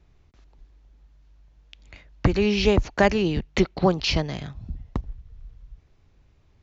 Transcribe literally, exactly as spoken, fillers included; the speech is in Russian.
переезжай в корею ты конченная